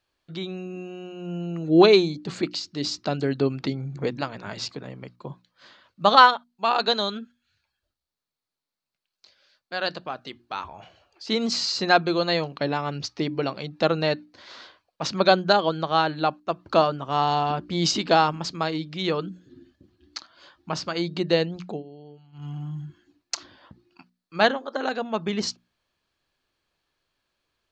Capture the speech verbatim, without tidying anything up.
Naging way to fix this Thunderdome thing. Wait lang, inayos ko na yung mic ko. Baka, baka ganun. Pero ito pa, tip pa ako. Since sinabi ko na yung kailangan stable ang internet, mas maganda kung naka-laptop ka o naka-P C ka, mas maigi yun. Mas maigi din kung meron ka talagang mabilis